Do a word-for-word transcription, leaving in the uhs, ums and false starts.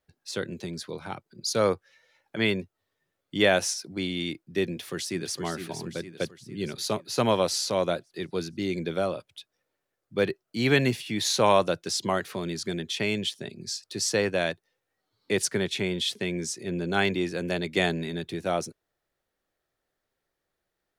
certain things will happen. So, I mean, yes, we didn't foresee the smartphone, but, but you know, some, some of us saw that it was being developed. But even if you saw that the smartphone is going to change things, to say that it's going to change things in the nineties and then again in the two thousands,